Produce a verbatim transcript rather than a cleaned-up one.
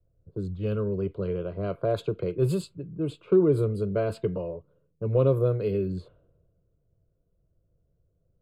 is generally played at a half faster pace. It's just, there's truisms in basketball, and one of them is